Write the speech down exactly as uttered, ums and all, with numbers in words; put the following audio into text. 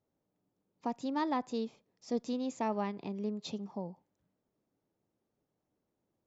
Fatimah Lateef Surtini Sarwan and Lim Cheng Hoe